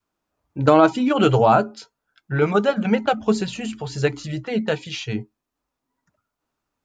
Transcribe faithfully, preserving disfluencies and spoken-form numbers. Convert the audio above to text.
Dans la figure de droite, le modèle de métaprocessus pour ces activités est affiché.